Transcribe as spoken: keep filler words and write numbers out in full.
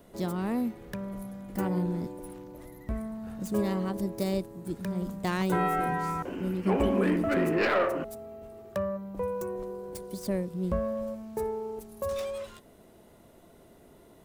jar. God damn it. This means I have to dead, like, dying first. Then you can put me in the jar. To preserve me.